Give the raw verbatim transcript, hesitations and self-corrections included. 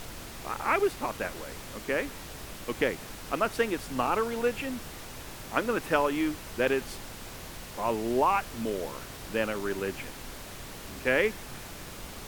I was taught that way, okay? Okay, I'm not saying it's not a religion. I'm going to tell you that it's a lot more than a religion, okay?